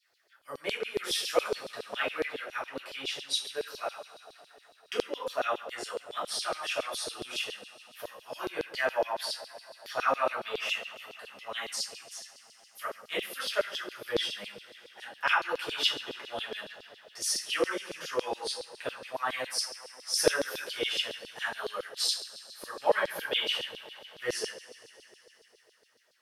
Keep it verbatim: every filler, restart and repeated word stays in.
Or maybe you're struggling to migrate your applications to the cloud. Drupal Cloud is a one-stop shop solution for all your DevOps, cloud automation, and compliance needs. From infrastructure provisioning and application deployment to security controls, compliance, certification, and alerts. For more information, visit